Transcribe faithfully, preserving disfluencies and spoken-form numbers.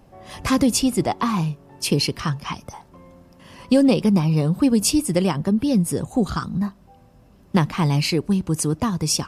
他对妻子的爱却是慷慨的。有哪个男人会为妻子的两根辫子护航呢？那看来是微不足道的小